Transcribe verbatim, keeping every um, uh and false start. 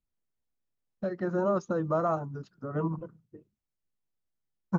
Perché sennò stai barando, cioè, dovremmo...